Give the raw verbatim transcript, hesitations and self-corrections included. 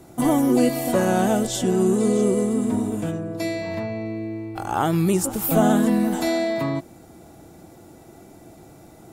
Without you, I miss the fun.